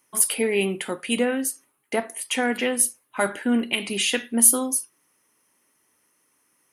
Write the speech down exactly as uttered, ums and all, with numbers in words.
carrying torpedoes, depth charges, Harpoon anti-ship missiles.